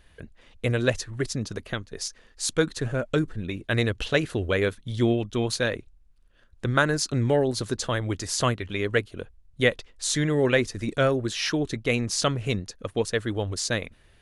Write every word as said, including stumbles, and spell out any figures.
in a letter written to the Countess, spoke to her openly and in a playful way of your D'Orsay. The manners and morals of the time were decidedly irregular, yet sooner or later the Earl was sure to gain some hint of what everyone was saying.